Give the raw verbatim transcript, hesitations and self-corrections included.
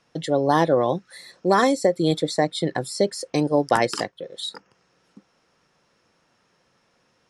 Quadrilateral lies at the intersection of six angle bisectors.